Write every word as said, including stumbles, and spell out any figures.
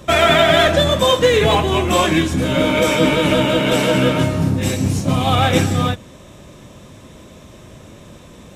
Inside my